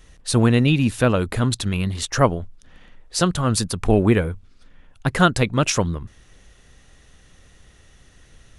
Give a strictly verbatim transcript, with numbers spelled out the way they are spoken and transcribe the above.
So when a needy fellow comes to me in his trouble, sometimes it's a poor widow, I can't take much from them.